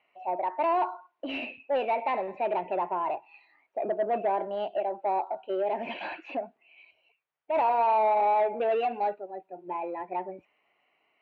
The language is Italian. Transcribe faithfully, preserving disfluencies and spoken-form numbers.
eccetera, però poi in realtà non c'è granché da fare. Cioè, dopo due giorni era un po' ok, ora cosa faccio? Però devo dire è molto molto bella, te la consiglio.